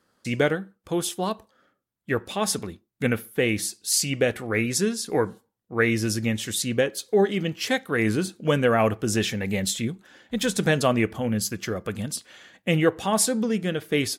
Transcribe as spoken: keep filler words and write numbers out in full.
see better post-flop, you're possibly going to face c-bet raises or raises against your c-bets, or even check raises when they're out of position against you. It just depends on the opponents that you're up against. And you're possibly going to face